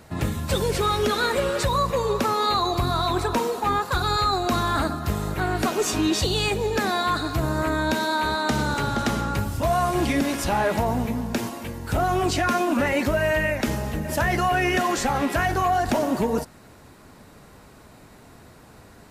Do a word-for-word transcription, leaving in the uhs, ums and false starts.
种状元种好，冒着红花好啊，啊好新鲜呐！风雨彩虹，铿锵玫瑰，再多忧伤，再多痛苦。